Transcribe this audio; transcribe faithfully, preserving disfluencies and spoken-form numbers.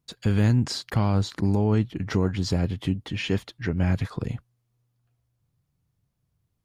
Events caused Lloyd George's attitude to shift dramatically.